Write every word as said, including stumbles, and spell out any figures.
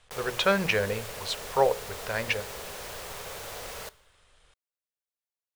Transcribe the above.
The return journey was fraught with danger.